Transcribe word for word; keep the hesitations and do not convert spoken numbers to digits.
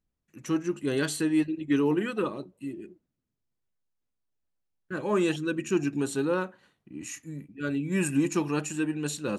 Çocuk ya yaş seviyesine göre oluyor da e, ha, on yaşında bir çocuk mesela e, şu- yani yüzlüğü çok rahat çözebilmesi lazım.